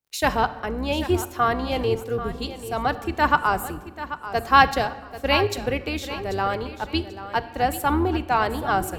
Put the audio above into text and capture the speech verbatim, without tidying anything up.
सः अन्यैः स्थानीयनेतृभिः समर्थितः आसीत्, तथा च फ्रेञ्च् ब्रिटिश् दलानि अपि अत्र सम्मिलितानि आसन्।